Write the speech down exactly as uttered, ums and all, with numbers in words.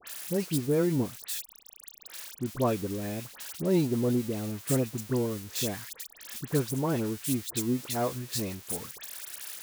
"Thank you very much," replied the lad, laying the money down in front of the door of the shack, because the miner refused to reach out his hand for it.